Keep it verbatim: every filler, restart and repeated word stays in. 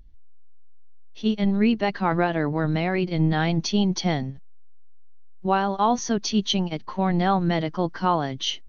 He and Rebecca Rutter were married in nineteen ten. While also teaching at Cornell Medical College,